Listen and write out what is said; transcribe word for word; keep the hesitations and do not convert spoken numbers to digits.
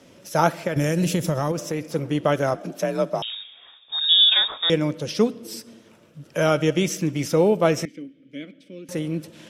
Sache eine ähnliche Voraussetzung wie bei der Appenzeller Bahn. Wir stehen unter Schutz. Wir wissen wieso, weil sie so wertvoll sind